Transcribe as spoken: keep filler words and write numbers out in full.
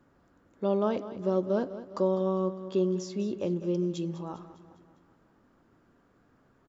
Lloyd Valberg, Goh Keng Swee and Wen Jinhua.